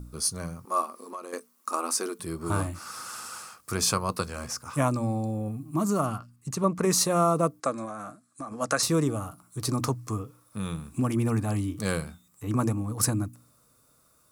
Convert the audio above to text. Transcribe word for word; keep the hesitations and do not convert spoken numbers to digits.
ですね。まあ生まれ変わらせるという部分、はい、プレッシャーもあったんじゃないですか。いや、あのー、まずは一番プレッシャーだったのは、まあ、私よりはうちのトップ、うん、森みのりであり、ええ、今でもお世話になって